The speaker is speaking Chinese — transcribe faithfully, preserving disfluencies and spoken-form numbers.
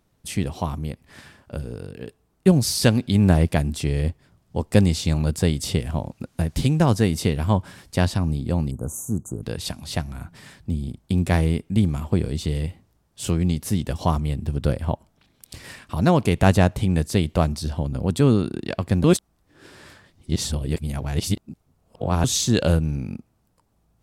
去的画面，呃，用声音来感觉我跟你形容的这一切，来听到这一切，然后加上你用你的视觉的想象啊，你应该立马会有一些属于你自己的画面，对不对？好，那我给大家听了这一段之后呢，我就要跟多一首有你要玩的，我是嗯，